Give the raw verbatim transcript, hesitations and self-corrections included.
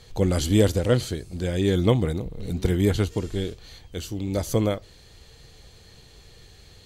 con las vías de Renfe, de ahí el nombre, ¿no? Entrevías es porque es una zona